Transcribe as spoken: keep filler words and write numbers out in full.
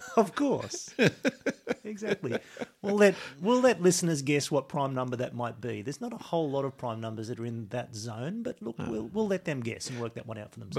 Of course. Exactly. We'll let we'll let listeners guess what prime number that might be. There's not a whole lot of prime numbers that are in that zone, but look, oh. we'll we'll let them guess and work that one out for themselves.